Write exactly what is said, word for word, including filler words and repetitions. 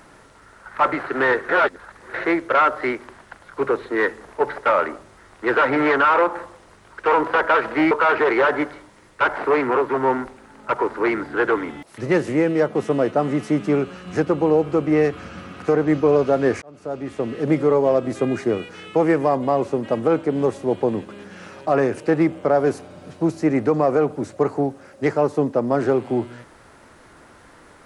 aby sme v našej práci skutočne obstáli. Nezahynie národ, v ktorom sa každý dokáže riadiť tak svojim rozumom, ako svojim svedomím. Dnes viem, ako som aj tam vycítil, že to bolo obdobie, ktoré by bolo dané šanca, aby som emigroval, aby som ušiel. Poviem vám, mal som tam veľké množstvo ponúk. Ale vtedy práve spustili doma veľkú sprchu, nechal som tam manželku.